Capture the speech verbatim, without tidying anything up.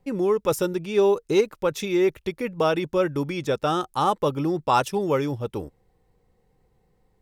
તેમની મૂળ પસંદગીઓ એક પછી એક ટીકીટ બારી પર ડૂબી જતાં આ પગલું પાછું વળ્યું હતું.